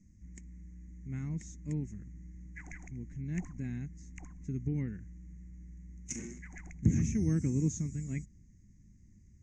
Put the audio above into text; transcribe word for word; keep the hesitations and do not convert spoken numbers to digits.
mouse over. We'll connect that to the border. And that should work a little something like